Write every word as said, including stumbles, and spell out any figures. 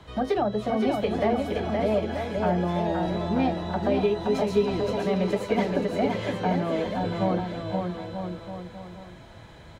もちろん私もミステリー大好きなので、あのね、赤い霊柩車シリーズとかね、めっちゃ好きなんですね。あの、あの、